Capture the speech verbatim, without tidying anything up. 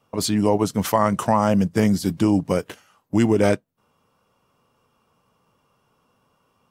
Obviously, you always can find crime and things to do, but we were that